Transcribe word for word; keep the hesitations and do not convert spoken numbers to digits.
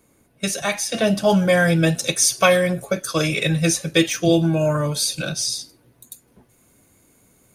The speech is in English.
His accidental merriment expiring quickly in his habitual moroseness.